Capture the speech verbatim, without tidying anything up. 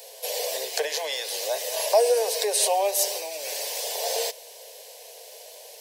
em prejuízos, né? Mas as pessoas não